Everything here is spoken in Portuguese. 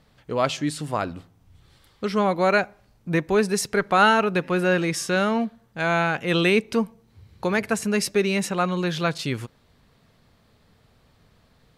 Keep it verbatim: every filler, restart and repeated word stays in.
Eu acho isso válido. Ô João, agora, depois desse preparo, depois da eleição, uh, eleito, como é que está sendo a experiência lá no Legislativo?